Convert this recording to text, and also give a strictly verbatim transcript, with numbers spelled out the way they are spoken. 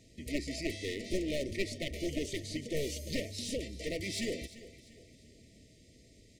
diecisiete con la orquesta cuyos éxitos ya son tradición.